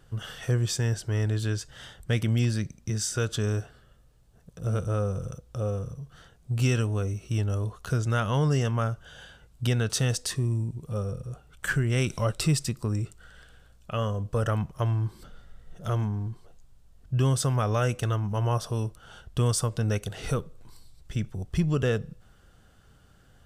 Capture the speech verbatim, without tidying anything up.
ever since, man. It's just making music is such a a, a, a getaway, you know, because not only am I getting a chance to uh, create artistically, um, but I'm I'm I'm doing something I like, and I'm I'm also doing something that can help people, people that